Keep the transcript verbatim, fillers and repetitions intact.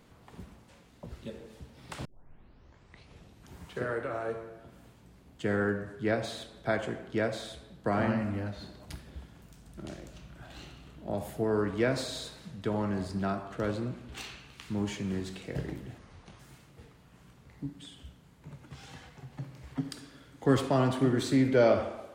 Yep. Jared, aye. Jared, yes. Patrick, yes. Brian? Brian, yes. All right. All four yes. Dawn is not present. Motion is carried. Oops. Correspondence, we received a